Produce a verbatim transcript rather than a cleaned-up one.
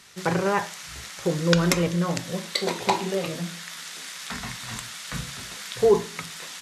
ประผงนัวนี่เลยพี่น้องโอ้พูดพูดเรื่อยเลยนะพูด